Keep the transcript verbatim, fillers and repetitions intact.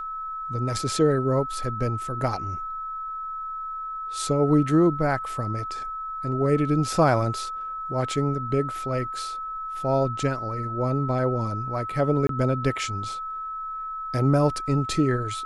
The necessary ropes had been forgotten. So we drew back from it and waited in silence, watching the big flakes fall gently one by one like heavenly benedictions, and melt in tears